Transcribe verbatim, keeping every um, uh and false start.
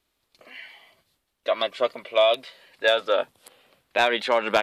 got my truck unplugged. There's the battery charger back